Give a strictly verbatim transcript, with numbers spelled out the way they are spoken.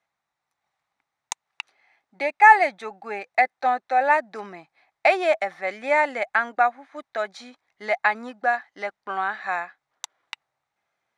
Ɖeka le dzogoe etɔ̃ tɔ la dome eye evelia le aŋgbaƒuƒu tɔ dzi le anyigba le kplɔa xa.